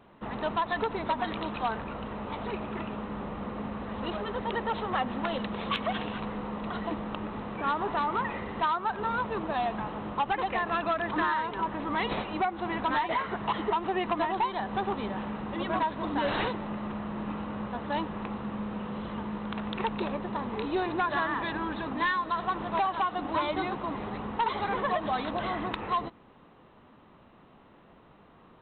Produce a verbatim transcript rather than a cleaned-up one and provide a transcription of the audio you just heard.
Então passa così, passa il tutto. Riuscite a fare questo mezzo, Will. Calma, calma. Calma, não film kayak. Apa dia karena agora já pakai semente e vamos subir com ela? Vamos subir com ela? Está subida. Ele vai passar. Está bem? E hoje nós vamos ver o jogo. Não, nós vamos agora calçada Coelho. Vamos agora no comboio. Eu vou ver o jogo.